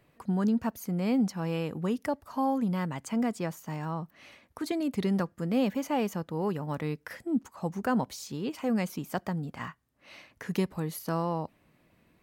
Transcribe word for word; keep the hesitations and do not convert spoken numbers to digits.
굿모닝 팝스는 저의 웨이크업 콜이나 마찬가지였어요. 꾸준히 들은 덕분에 회사에서도 영어를 큰 거부감 없이 사용할 수 있었답니다. 그게 벌써